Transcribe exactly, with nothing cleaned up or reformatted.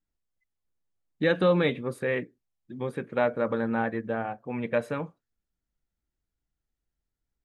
E atualmente você você está trabalhando na área da comunicação?